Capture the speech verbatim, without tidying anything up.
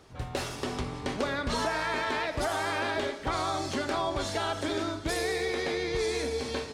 When Black Friday comes, you know it's got to be